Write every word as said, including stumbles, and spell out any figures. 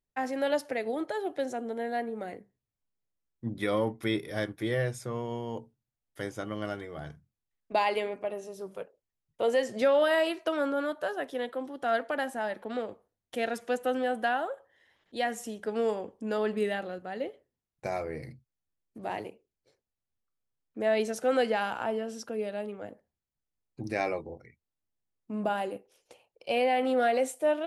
¿Haciendo las preguntas o pensando en el animal? Yo pi- empiezo pensando en el animal. Vale, me parece súper. Entonces, yo voy a ir tomando notas aquí en el computador para saber cómo qué respuestas me has dado y así como no olvidarlas, ¿vale? Está bien. Vale. Me avisas cuando ya hayas escogido el animal. Ya lo cogí. Vale. ¿El animal es terrestre?